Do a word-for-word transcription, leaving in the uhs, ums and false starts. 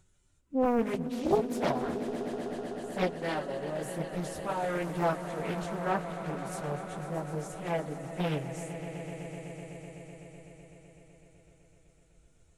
said Melvin as the perspiring doctor interrupted himself to rub his hand and face.